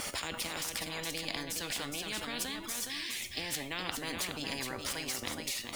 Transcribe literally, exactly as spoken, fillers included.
podcast community and social media presence is not meant to be a replacement